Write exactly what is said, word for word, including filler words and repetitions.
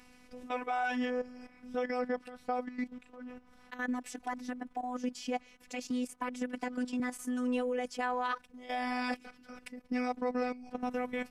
Normalnie zegarkę przestawić. A na przykład, żeby położyć się wcześniej spać, żeby ta godzina snu nie uleciała? Nie, nie ma problemu, to nadrobię.